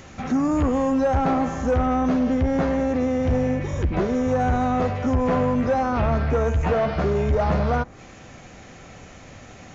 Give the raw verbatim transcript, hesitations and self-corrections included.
Ku gak sendiri, biar ku gak kesepian lagi.